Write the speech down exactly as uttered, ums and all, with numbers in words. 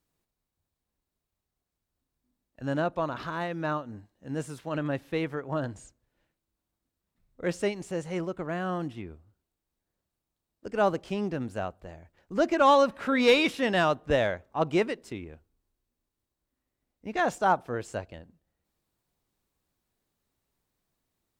And then up on a high mountain, and this is one of my favorite ones, where Satan says, hey, look around you. Look at all the kingdoms out there. Look at all of creation out there. I'll give it to you. You got to stop for a second.